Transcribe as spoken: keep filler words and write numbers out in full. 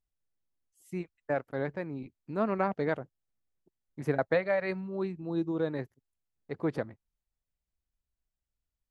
Similar, pero esta ni... No, no la vas a pegar. Y si la pega, eres muy, muy duro en esto. Escúchame.